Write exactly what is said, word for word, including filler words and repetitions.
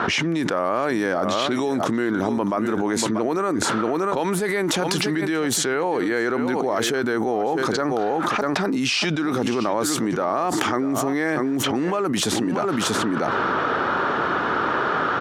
쉽니다. 예, 아주 즐거운 아, 금요일을 한번 만들어 보겠습니다. 오늘은 오늘은 검색엔 차트 준비되어 있어요. 예, 여러분들 꼭 아셔야 되고 가장 핫한 이슈들을 가지고 나왔습니다. 방송에 정말로 미쳤습니다. 정말로 미쳤습니다.